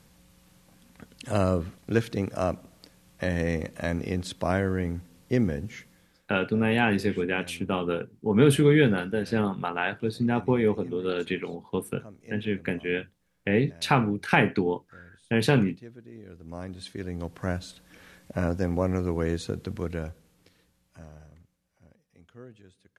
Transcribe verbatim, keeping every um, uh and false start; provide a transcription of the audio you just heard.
of lifting up a an inspiring image. 呃，东南亚一些国家吃到的，我没有去过越南，但像马来和新加坡也有很多的这种河粉，但是感觉哎差不太多。但是像你 or the mind is feeling oppressed, uh, then one of the ways that the Buddha uh, encourages to